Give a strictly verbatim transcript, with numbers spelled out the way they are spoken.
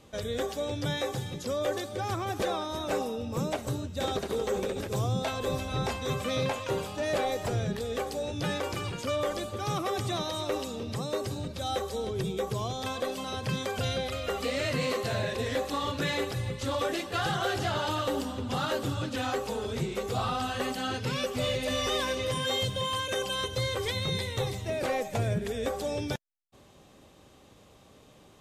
घर को मैं छोड़ कहाँ जाऊँ माँ, दूजा कोई द्वार ना दिखे। तेरे घर को मैं छोड़ कहाँ जाऊँ माँ, दूजा कोई द्वार ना दिखे। तेरे घर को मैं छोड़ कहाँ जाऊँ माँ, दूजा कोई द्वार ना दिखे। कोई द्वार ना दिखे तेरे घर को मैं।